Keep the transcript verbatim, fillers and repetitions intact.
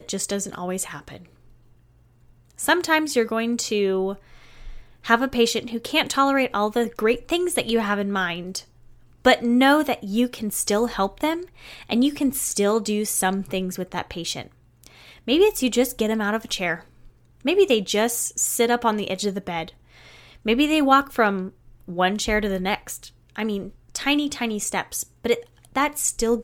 just doesn't always happen. Sometimes you're going to have a patient who can't tolerate all the great things that you have in mind, but know that you can still help them and you can still do some things with that patient. Maybe it's you just get them out of a chair. Maybe they just sit up on the edge of the bed. Maybe they walk from one chair to the next. I mean, tiny, tiny steps, but it, that's still